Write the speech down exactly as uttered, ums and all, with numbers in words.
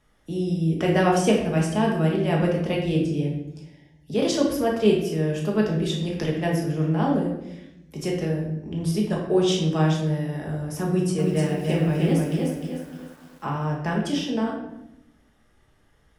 И тогда во всех новостях говорили об этой трагедии. Я решила посмотреть, что об этом пишут некоторые глянцевые журналы, ведь это действительно очень важное событие для повестки, а там тишина.